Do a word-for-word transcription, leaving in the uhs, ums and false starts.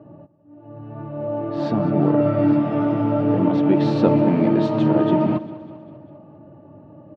Somewhere, there must be something in this tragedy.